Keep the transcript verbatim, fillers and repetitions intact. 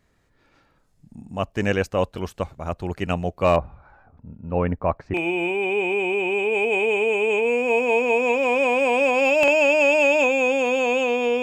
Matti neljästä ottelusta vähän tulkinnan mukaan noin kaksi.